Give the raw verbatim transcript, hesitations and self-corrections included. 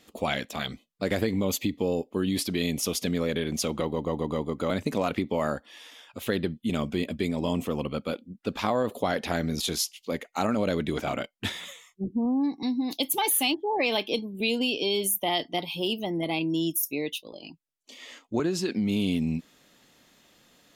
quiet time. Like I think most people were used to being so stimulated and so go, go, go, go, go, go, go. And I think a lot of people are afraid to, you know, be, being alone for a little bit, but the power of quiet time is just like, I don't know what I would do without it. mm-hmm, mm-hmm. It's my sanctuary. Like it really is that, that haven that I need spiritually. What does it mean